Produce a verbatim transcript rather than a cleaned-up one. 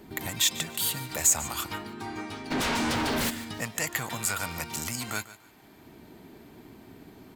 ein Stückchen besser machen. Entdecke unseren mit Liebe